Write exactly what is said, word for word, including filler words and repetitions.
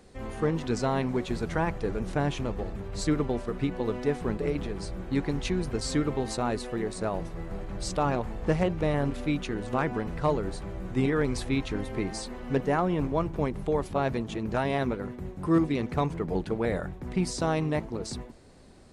Fringe design which is attractive and fashionable, suitable for people of different ages. You can choose the suitable size for yourself. Style: the headband features vibrant colors. The earrings features piece, medallion one point four five inch in diameter, groovy and comfortable to wear, peace sign necklace.